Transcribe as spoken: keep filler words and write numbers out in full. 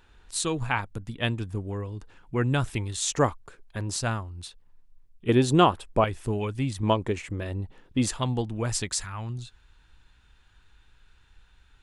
so hap at the end of the world, where nothing is struck and sounds. It is not, by Thor, these monkish men, these humbled Wessex hounds,